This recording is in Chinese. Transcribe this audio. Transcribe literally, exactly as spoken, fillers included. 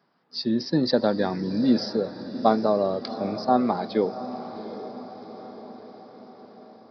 其剩下的两名力士搬到了桐山马厩。